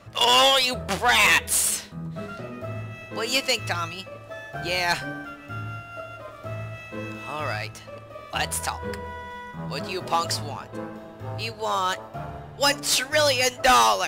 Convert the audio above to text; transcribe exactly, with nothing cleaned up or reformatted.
Oh, you brats! What do you think, Tommy? Yeah. Alright, let's talk. What do you punks want? We want one trillion dollars!